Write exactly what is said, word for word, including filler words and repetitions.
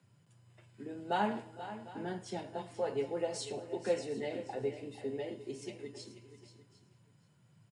Le mâle maintient parfois des relations occasionnelles avec une femelle et ses petits.